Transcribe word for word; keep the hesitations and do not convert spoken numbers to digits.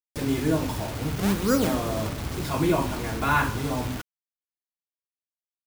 จะมีเรื่องของที่เขาไม่ยอมทำงานบ้านไม่ยอม